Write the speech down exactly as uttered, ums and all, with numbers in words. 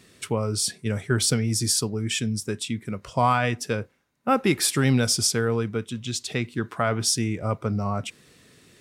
which was, you know, here's some easy solutions that you can apply to not be extreme necessarily, but to just take your privacy up a notch.